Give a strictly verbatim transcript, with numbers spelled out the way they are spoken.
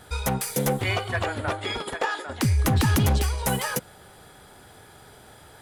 Jai Jagannath.